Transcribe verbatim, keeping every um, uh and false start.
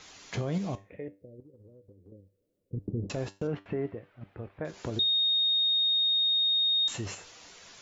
Drawing on case studies around the world, the professor said that a perfect polynomial exists.